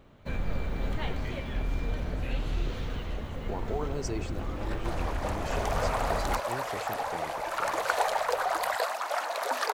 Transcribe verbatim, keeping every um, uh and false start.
For an organization that manages and shows is inefficient